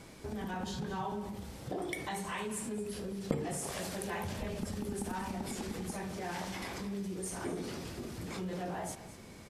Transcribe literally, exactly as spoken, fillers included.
im arabischen Raum als eins nimmt und als, als Vergleichsfläche zu den U S A herzieht und sagt, ja, die U S A nicht begründeterweise.